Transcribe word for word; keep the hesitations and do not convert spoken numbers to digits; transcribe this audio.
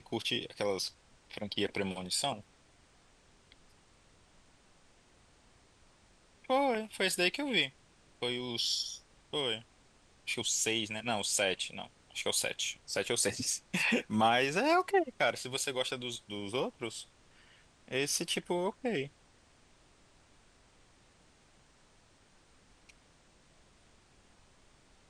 Curte aquelas franquia Premonição? Foi, foi esse daí que eu vi. Foi os. Foi. Acho que o seis, né? Não, o sete, não. Acho que é o sete. Sete ou seis. Mas é ok, cara. Se você gosta dos, dos outros, esse tipo, ok.